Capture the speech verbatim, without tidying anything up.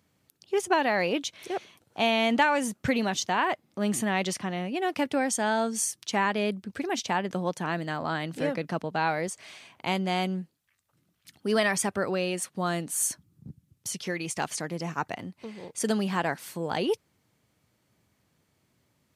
He was about our age. Yep. And that was pretty much that. Lynx and I just kind of, you know, kept to ourselves, chatted. We pretty much chatted the whole time in that line for yeah. a good couple of hours. And then we went our separate ways once security stuff started to happen. Mm-hmm. So then we had our flight.